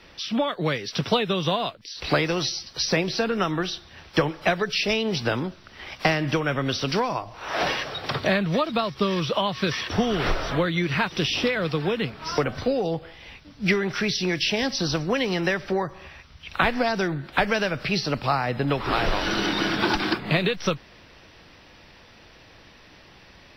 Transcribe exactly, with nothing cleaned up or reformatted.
smart ways to play those odds. Play those same set of numbers. Don't ever change them. And don't ever miss a draw. And what about those office pools where you'd have to share the winnings? With a pool, you're increasing your chances of winning, and therefore, I'd rather I'd rather have a piece of the pie than no pie at all. And it's a